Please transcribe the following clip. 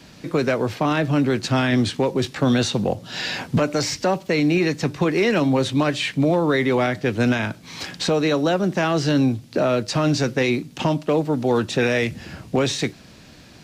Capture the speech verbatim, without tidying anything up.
that were five hundred times what was permissible. But the stuff they needed to put in them was much more radioactive than that. So the eleven thousand uh, tons that they pumped overboard today was to